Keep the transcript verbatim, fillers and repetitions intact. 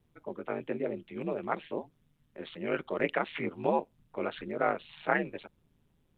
concretamente el día veintiuno de marzo, el señor Erkoreka firmó con la señora Sáenz de